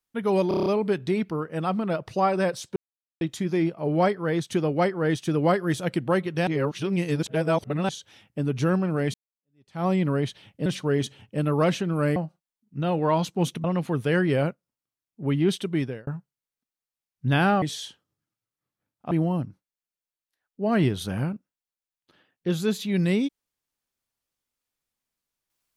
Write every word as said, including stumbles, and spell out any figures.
I'm going to go a little bit deeper, and I'm going to apply that specifically to the uh, white race, to the white race, to the white race. I could break it down here, and the German race, the Italian race, English race, and the Russian race. No, we're all supposed to, I don't know if we're there yet. We used to be there. Now, I'll be one. Why is that? Is this unique?